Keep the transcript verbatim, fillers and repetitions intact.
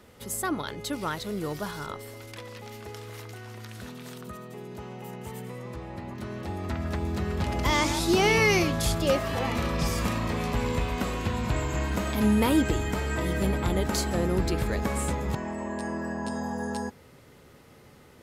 for someone to write on your behalf. A huge difference. And maybe even an eternal difference.